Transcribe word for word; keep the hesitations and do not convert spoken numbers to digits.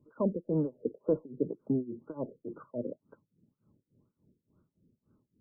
encompassing the successes of its new strategy credit.